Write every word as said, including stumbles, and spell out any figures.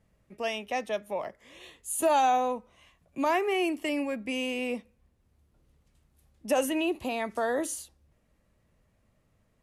playing catch up for. So my main thing would be, does it need Pampers?